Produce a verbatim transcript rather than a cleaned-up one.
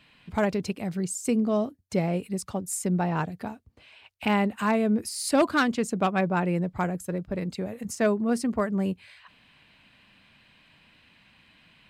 a product I take every single day. It is called Cymbiotika. And I am so conscious about my body and the products that I put into it. And so most importantly,